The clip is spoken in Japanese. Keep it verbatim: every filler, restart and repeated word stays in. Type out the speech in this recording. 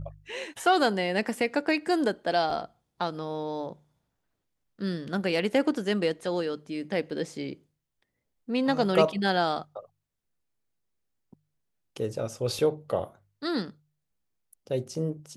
そうだね。なんかせっかく行くんだったら、あのーうん、なんかやりたいこと全部やっちゃおうよっていうタイプだし、みんなが乗り気わかっなら、け、じゃあそうしよっか。うん、じゃあいちにち